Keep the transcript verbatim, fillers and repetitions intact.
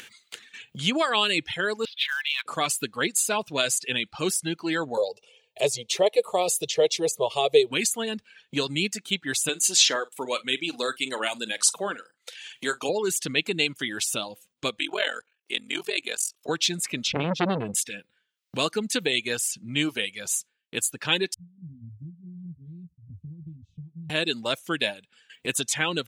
You are on a perilous journey across the Great Southwest in a post-nuclear world. As you trek across the treacherous Mojave wasteland, you'll need to keep your senses sharp for what may be lurking around the next corner. Your goal is to make a name for yourself, but beware, in New Vegas, fortunes can change in an instant. Welcome to Vegas, New Vegas. It's the kind of t- head and left for dead. It's a town of